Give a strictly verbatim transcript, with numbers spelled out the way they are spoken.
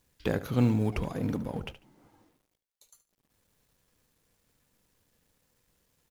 stärkeren Motor eingebaut.